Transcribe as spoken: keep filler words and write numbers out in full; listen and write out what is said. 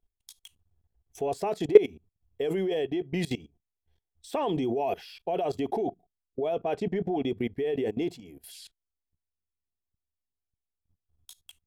For Saturday, everywhere dey busy. Some dey wash, others dey cook, while party people dey prepare their natives.